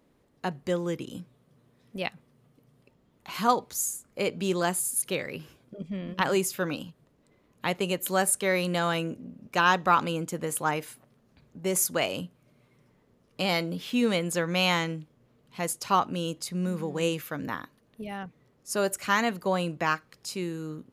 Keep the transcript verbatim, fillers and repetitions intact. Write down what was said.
ability. Yeah. Helps it be less scary, mm-hmm. at least for me. I think it's less scary knowing God brought me into this life this way, and humans or man has taught me to move away from that. Yeah. So it's kind of going back to